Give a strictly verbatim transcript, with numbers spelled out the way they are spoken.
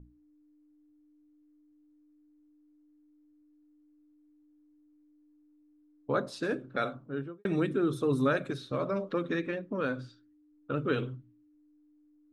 Pode ser, cara. Eu joguei muito o Souls-like, só dá um toque aí que a gente conversa. Tranquilo.